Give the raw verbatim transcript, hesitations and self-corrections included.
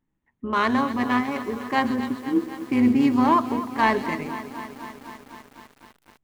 मानव बना है उसका दुश्मन, फिर भी वह उपकार करे।